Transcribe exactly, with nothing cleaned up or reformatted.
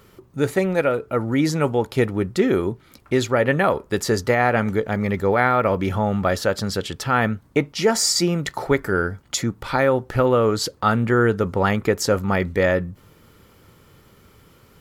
The thing that a, a reasonable kid would do is write a note that says, Dad, I'm go- I'm going to go out. I'll be home by such and such a time. It just seemed quicker to pile pillows under the blankets of my bed.